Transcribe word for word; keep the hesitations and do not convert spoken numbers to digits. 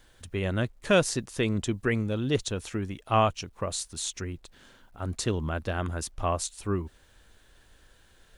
It would be an accursed thing to bring the litter through the arch across the street until Madame has passed through.